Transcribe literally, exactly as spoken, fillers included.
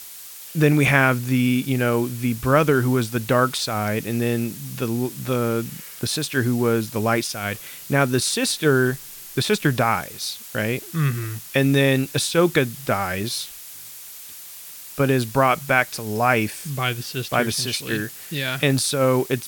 then we have the, you know, the brother who was the dark side, and then the the the sister who was the light side. Now the sister, the sister dies, right? Mm-hmm. And then Ahsoka dies, but is brought back to life by the sister. By the sister, yeah. And so it's